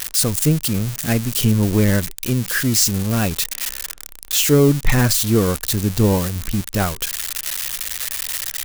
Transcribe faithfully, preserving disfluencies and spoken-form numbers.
So thinking, I became aware of increasing light, strode past York to the door and peeped out.